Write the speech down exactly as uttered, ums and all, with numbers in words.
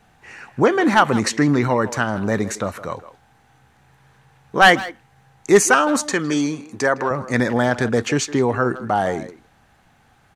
Women have an extremely hard time letting stuff go. Like, it sounds to me, Deborah, in Atlanta, that you're still hurt by